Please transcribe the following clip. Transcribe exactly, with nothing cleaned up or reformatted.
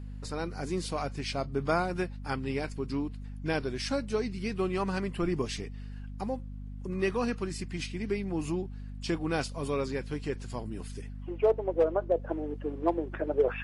مثلا از این ساعت شب به بعد امنیت وجود نداره. شاید جای دیگه دنیا هم همینطوری باشه، اما نگاه پلیس پیشگیری به این موضوع چگونه است؟ آزار اذیت‌هایی که اتفاق میفته. ایجاد مزاحمت در تمام دنیا ممکنه باشه،